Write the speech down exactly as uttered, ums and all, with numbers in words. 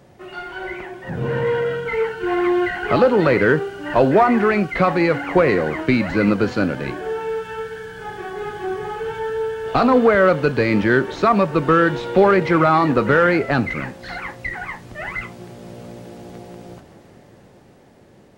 A little later, a wandering covey of quail feeds in the vicinity. Unaware of the danger, some of the birds forage around the very entrance.